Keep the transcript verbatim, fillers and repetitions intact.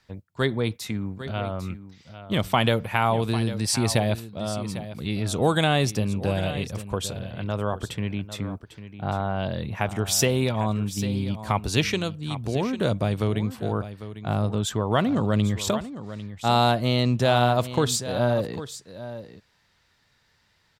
A great way to, great way um, to um, you know, find out how you know, the, out the C S I F, um, the C S I F is organized, is and, organized uh, of course, and, uh, another course, opportunity another to opportunity uh, have your say uh, on your the say composition on of the composition board uh, by voting board, for, uh, by voting uh, for those who are running or running yourself. Running or running yourself. Uh, and, uh, of course, uh, of course, uh,